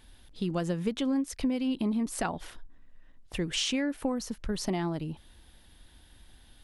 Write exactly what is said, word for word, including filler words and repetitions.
He was a vigilance committee in himself, through sheer force of personality.